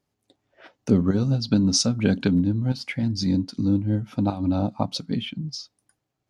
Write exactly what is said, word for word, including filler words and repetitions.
The rill has been the subject of numerous transient lunar phenomena observations.